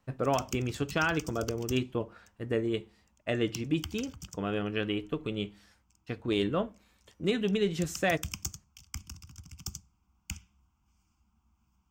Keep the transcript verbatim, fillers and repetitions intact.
però a temi sociali, come abbiamo detto, e delle L G B T, come abbiamo già detto, quindi c'è quello. Nel duemiladiciassette